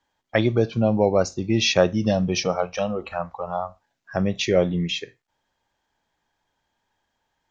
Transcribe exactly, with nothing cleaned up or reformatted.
اگه بتونم وابستگی شدیدم به شوهرجان رو کم کنم، همه چی عالی میشه.